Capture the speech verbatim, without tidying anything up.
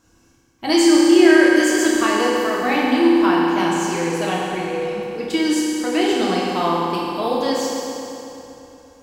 And as you'll hear, this is a pilot for a brand new podcast series that I'm creating, which is provisionally called The Oldest